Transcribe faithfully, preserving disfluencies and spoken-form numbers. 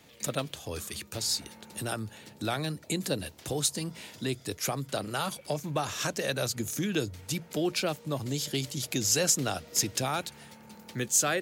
verdammt häufig passiert. In einem langen Internet-Posting legte Trump danach, offenbar hatte er das Gefühl, dass die Botschaft noch nicht richtig gesessen hat. Zitat: Mit Zeit